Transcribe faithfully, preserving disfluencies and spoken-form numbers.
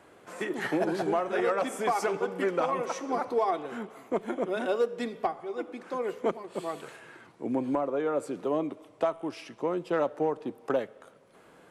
Unë marrë dhe jera si se më të bilan. Shumë aktuale. Edhe dim pak, edhe piktore shumë aktuale. Unë mund të marrë dhe jera si të mëndë, ta kur shikojnë që raporti prek